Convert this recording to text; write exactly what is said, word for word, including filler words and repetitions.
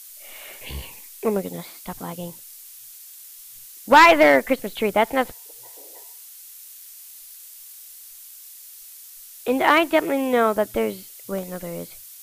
Oh my goodness, stop lagging. Why is there a Christmas tree? That's not... And I definitely know that there's... Wait, no, there is.